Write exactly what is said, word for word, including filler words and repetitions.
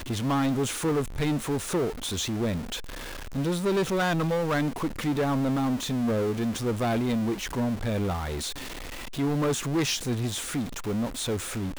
His mind was full of painful thoughts as he went, and as the little animal ran quickly down the mountain road into the valley in which Granpere lies, he almost wished that his feet were not so fleet.